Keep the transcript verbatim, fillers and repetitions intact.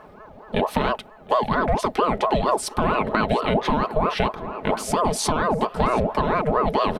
In fact, the elders appear to be inspired by the angelic worship, and so soul declared God worthy of